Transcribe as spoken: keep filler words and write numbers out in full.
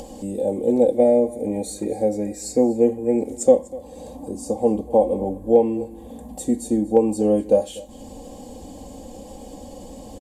the um, inlet valve, and you'll see it has a silver ring at the top. It's a Honda part number one two two one zero dash